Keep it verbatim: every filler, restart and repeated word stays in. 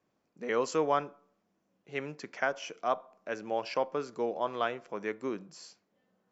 they also want him to catch up as more shoppers go online for their goods